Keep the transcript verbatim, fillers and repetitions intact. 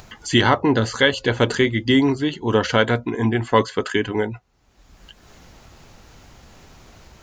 Sie hatten das Recht der Verträge gegen sich oder scheiterten in den Volksvertretungen.